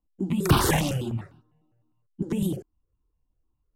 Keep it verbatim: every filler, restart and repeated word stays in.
Be the same. Be